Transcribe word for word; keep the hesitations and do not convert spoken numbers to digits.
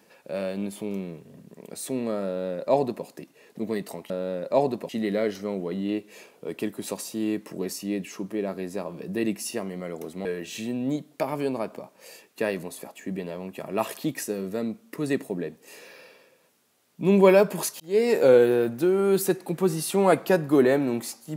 euh, ne sont, sont euh, hors de portée. Donc on est tranquille. Euh, hors de portée. Il est là, je vais envoyer euh, quelques sorciers pour essayer de choper la réserve d'élixir, mais malheureusement, euh, je n'y parviendrai pas. Car ils vont se faire tuer bien avant, car l'Arkix va me poser problème. Donc voilà pour ce qui est euh, de cette composition à quatre golems, donc ce qui